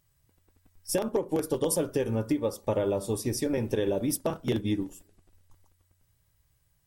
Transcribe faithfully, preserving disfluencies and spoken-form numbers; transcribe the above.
Se han propuesto dos alternativas para la asociación entre la avispa y el virus.